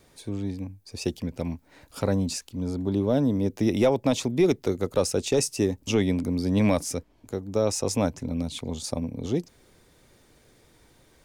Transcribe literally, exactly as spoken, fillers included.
всю жизнь со всякими там хроническими заболеваниями. Это я вот начал бегать как раз отчасти джогингом заниматься, когда сознательно начал уже сам жить.